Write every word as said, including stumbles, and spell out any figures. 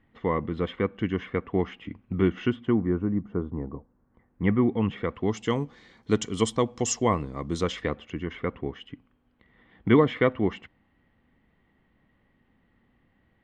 aby zaświadczyć o światłości, by wszyscy uwierzyli przez Niego. Nie był On światłością, lecz został posłany, aby zaświadczyć o światłości. Była światłość